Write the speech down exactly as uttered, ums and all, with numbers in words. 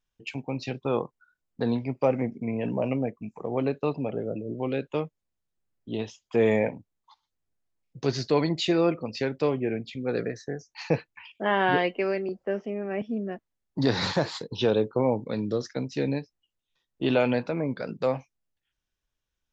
hecho un concierto de Linkin Park, mi, mi hermano me compró boletos, me regaló el boleto y este, pues estuvo bien chido el concierto, lloré un chingo de veces. Yo- Ay, qué bonito, sí me imagino. yo- Lloré como en dos canciones y la neta me encantó.